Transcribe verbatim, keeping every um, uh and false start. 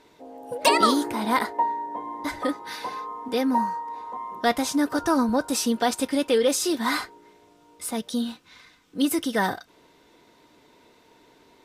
でもいいからでも私のことを思って心配してくれて嬉しいわ。最近水木が